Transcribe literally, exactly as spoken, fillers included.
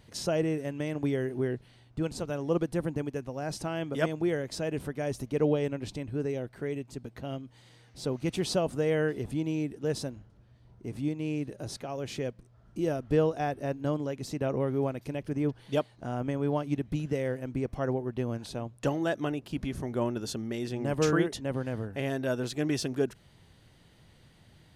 excited, and man, we are we're doing something a little bit different than we did the last time. But yep. man, we are excited for guys to get away and understand who they are created to become. So get yourself there. If you need, listen, if you need a scholarship, yeah, Bill at, at known legacy dot org. We want to connect with you. Yep. Uh, man, we want you to be there and be a part of what we're doing. So don't let money keep you from going to this amazing never, retreat. Never, never. And uh, there's going to be some good